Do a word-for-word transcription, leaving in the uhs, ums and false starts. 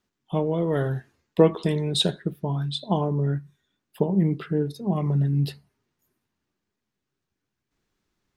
However, Brooklyn sacrificed armor for improved armament.